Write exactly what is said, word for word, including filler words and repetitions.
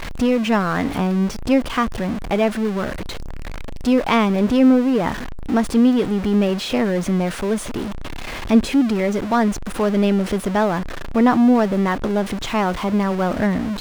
dear John, and dear Catherine at every word. Dear Anne and dear Maria must immediately be made sharers in their felicity, and two dears at once before the name of Isabella were not more than that beloved child had now well earned.